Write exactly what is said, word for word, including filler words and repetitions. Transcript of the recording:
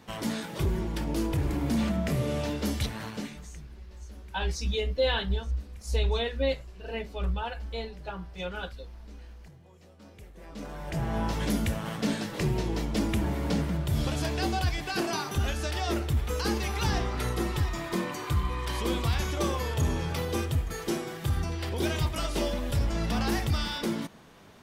Al siguiente año se vuelve reformar el campeonato. Presentando la guitarra, el señor Andy Clay. Sube, maestro. Un gran aplauso para Ekman.